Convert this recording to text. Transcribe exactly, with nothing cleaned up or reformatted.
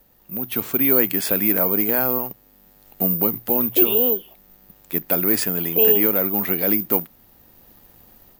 Mucho frío, hay que salir abrigado, un buen poncho, sí. que tal vez en el interior sí. algún regalito